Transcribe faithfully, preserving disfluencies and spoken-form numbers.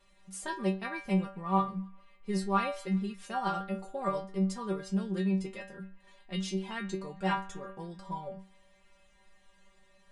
Suddenly, everything went wrong. His wife and he fell out and quarreled until there was no living together, and she had to go back to her old home.